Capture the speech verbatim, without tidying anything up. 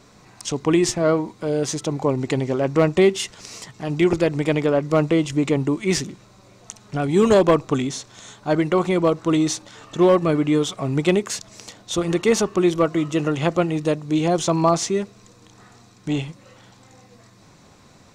So police have a system called mechanical advantage, and due to that mechanical advantage we can do easily. Now you know about police. I've been talking about police throughout my videos on mechanics. So in the case of police, what will generally happen is that we have some mass here, we